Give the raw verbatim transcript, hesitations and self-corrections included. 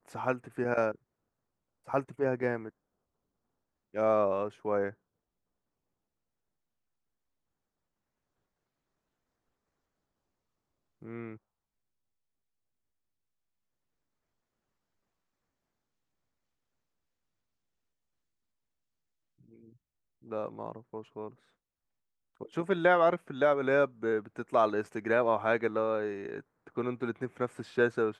سحلت فيها. سحلت فيها جامد. اه شوية. امم. لا ما اعرفهاش خالص. شوف اللعب، عارف اللعبة اللي هي ب- بتطلع على الانستجرام او حاجة، اللي هو ي- تكونوا انتوا الاتنين في نفس الشاشة